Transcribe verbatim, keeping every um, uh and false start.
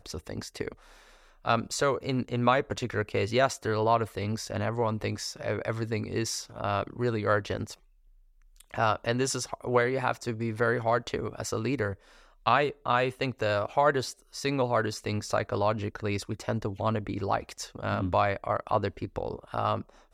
types of things too. Um, so in, in my particular case, yes, there are a lot of things, and everyone thinks everything is uh, really urgent. Uh, and this is where you have to be very hard to as a leader. I I think the hardest, single hardest thing psychologically is we tend to want to be liked uh, mm. by our other people. Um,